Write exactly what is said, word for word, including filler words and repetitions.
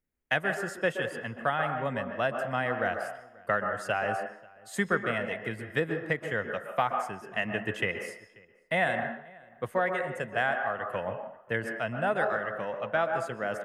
Ever suspicious and prying woman led to my arrest, Gardner sighs. Super Bandit gives a vivid picture of the fox's end of the chase. And, before I get into that article, there's another article about this arrest